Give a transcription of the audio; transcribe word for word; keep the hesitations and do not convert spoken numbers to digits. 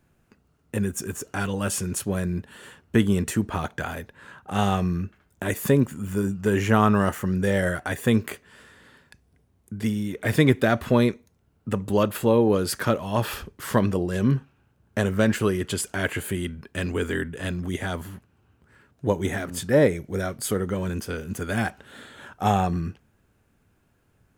in its its adolescence when Biggie and Tupac died. Um, I think the the genre from there, I think the I think at that point the blood flow was cut off from the limb, and eventually it just atrophied and withered, and we have what we have today without sort of going into into that. Um,